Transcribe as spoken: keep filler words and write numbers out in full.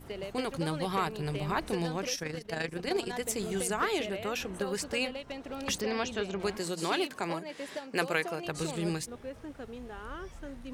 рахунок набагато, набагато молодшої людини, і ти це юзаєш для того, щоб довести, що ти не можеш це зробити з однолітками, наприклад, або з людьми